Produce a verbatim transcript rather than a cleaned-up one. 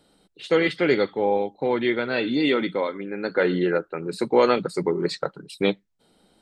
一人一人がこう、交流がない家よりかはみんな仲いい家だったんで、そこはなんかすごい嬉しかったですね。